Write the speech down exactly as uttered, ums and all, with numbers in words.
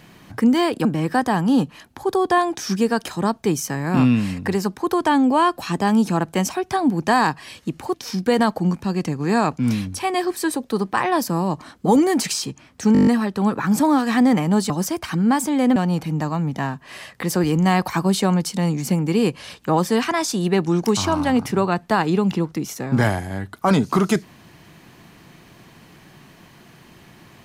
근데 메가당이 포도당 두 개가 결합돼 있어요. 음. 그래서 포도당과 과당이 결합된 설탕보다 이 포 두 배나 공급하게 되고요. 음. 체내 흡수 속도도 빨라서 먹는 즉시 두뇌 활동을 왕성하게 하는 에너지 엿의 단맛을 내는 면이 된다고 합니다. 그래서 옛날 과거 시험을 치르는 유생들이 엿을 하나씩 입에 물고 시험장에 아. 들어갔다 이런 기록도 있어요. 네, 아니 그렇게